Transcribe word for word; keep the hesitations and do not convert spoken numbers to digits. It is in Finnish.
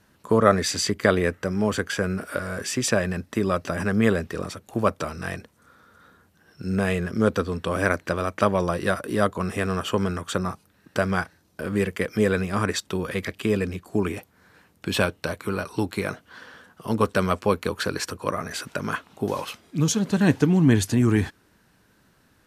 Koranissa sikäli, että Mooseksen sisäinen tila tai hänen mielentilansa kuvataan näin, näin myötätuntoa herättävällä tavalla. Ja Jaakon hienona suomennoksena tämä virke "mieleni ahdistuu eikä kieleni kulje" pysäyttää kyllä lukijan. Onko tämä poikkeuksellista Koranissa, tämä kuvaus? No sanotaan näin, että mun mielestäni juuri